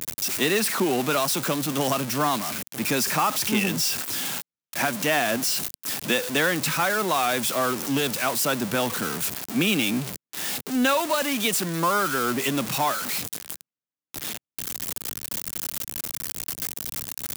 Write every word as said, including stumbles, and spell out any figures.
It is cool, but also comes with a lot of drama because cops' kids have dads that their entire lives are lived outside the bell curve, meaning nobody gets murdered in the park.